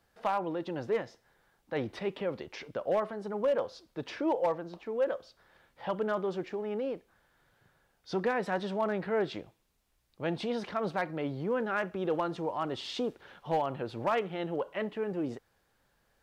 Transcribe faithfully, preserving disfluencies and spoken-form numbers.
foul religion is this, that you take care of the, the orphans and the widows, the true orphans and true widows, helping out those who are truly in need. So guys, I just want to encourage you. When Jesus comes back, may you and I be the ones who are on the sheep, who are on his right hand, who will enter into his